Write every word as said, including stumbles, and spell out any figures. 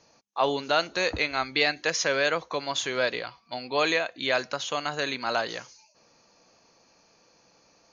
Abundante en ambientes severos como Siberia, Mongolia y altas zonas del Himalaya.